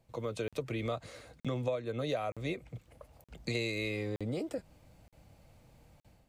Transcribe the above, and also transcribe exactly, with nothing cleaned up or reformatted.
come ho già detto prima, non voglio annoiarvi e niente.